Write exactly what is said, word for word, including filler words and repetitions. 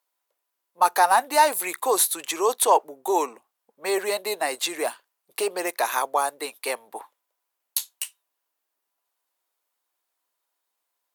maka na ndị Ivory Coast jiri otu ọkpụ goolu merie ndị Naịjirịa nke mere ka ha gbaa ndị nke mbụ.